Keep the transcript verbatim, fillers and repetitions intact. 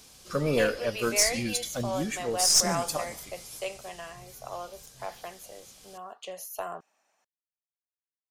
Premiere adverts used unusual cinematography. Could synchronize all of its preferences, not just some.